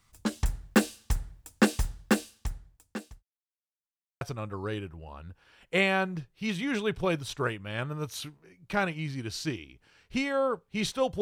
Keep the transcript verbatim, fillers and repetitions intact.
That's an underrated one. And he's usually played the straight man, and that's kind of easy to see. Here, he still plays